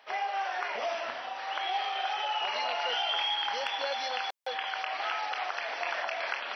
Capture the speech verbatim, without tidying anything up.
одиннадцать, двести одиннадцать.